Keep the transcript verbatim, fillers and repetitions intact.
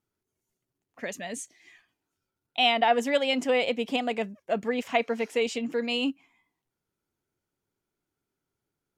Christmas. And I was really into it. It became like a, a brief hyperfixation for me.